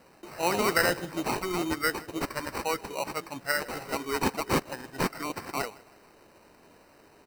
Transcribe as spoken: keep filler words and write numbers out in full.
All universities, including universities, can afford to offer comparative language subject as a discrete field.